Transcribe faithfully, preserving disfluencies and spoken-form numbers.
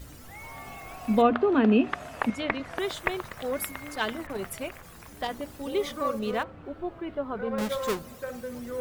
বর্তমানে যে refreshment course চালু হয়েছে তাতে পুলিশ কর্মীরা উপকৃত হবে নিশ্চয়ই।